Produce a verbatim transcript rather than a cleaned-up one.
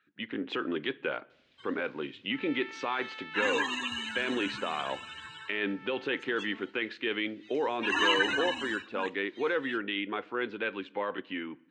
You can certainly get that from Edley's. You can get sides to go, family style, and they'll take care of you for Thanksgiving or on the go or for your tailgate, whatever your need. My friends at Edley's Barbecue